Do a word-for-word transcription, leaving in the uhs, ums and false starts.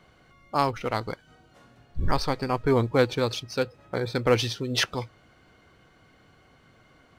A už to reaguje. Já se tě napiju, venku je třicet třicet a jsem praží sluníčko.